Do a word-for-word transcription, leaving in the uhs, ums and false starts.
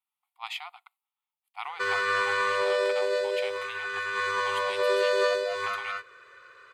площадок. Второй этап, когда он получает клиентов, нужно идти, которые